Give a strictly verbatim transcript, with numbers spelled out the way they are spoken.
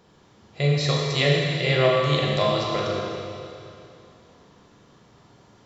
Heng Siok Tian A Ramli and Thomas Braddell